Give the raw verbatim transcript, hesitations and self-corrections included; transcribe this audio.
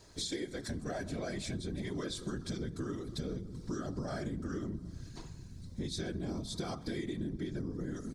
received the congratulations, and he whispered to the groom, to the bride and groom, he said, now stop dating and be the